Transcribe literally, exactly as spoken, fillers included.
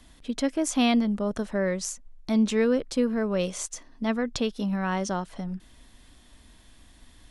She took his hand in both of hers and drew it to her waist, never taking her eyes off him.